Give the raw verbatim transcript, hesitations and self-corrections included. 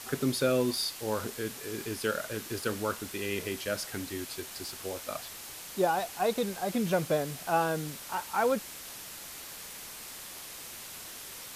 at themselves, or is there is there work that the A H S can do to, to support that? Yeah, I, I can I can jump in. Um, I, I would